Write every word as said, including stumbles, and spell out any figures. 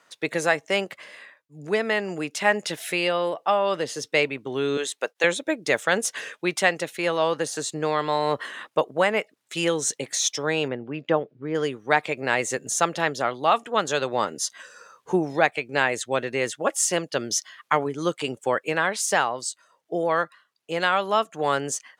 because I think women, we tend to feel, oh, this is baby blues, but there's a big difference. We tend to feel, oh, this is normal. But when it feels extreme and we don't really recognize it, and sometimes our loved ones are the ones who recognize what it is, what symptoms are we looking for in ourselves or in our loved ones